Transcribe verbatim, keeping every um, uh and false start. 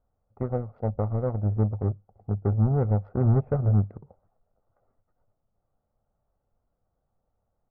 Les terrains s'emparent alors des Hébreux, qui ne peuvent ni avancer ni faire demi-tour.